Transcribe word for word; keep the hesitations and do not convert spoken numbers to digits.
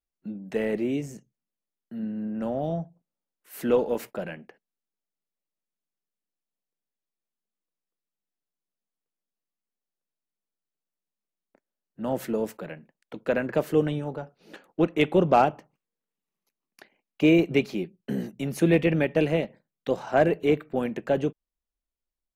there is no flow of current. No flow of current, तो current का flow नहीं होगा। और एक और बात कि देखिए इंसुलेटेड मेटल है तो हर एक पॉइंट का जो